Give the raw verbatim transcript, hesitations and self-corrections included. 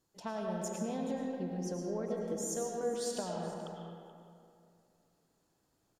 battalion's commander, he was awarded the Silver Star.